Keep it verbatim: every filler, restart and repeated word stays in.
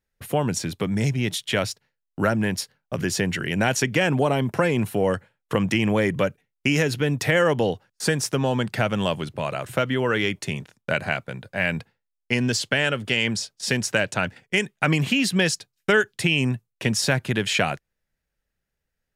performances, but maybe it's just remnants of this injury. And that's, again, what I'm praying for from Dean Wade. But he has been terrible since the moment Kevin Love was bought out. February eighteenth, that happened. And in the span of games since that time, in I mean, he's missed thirteen consecutive shots.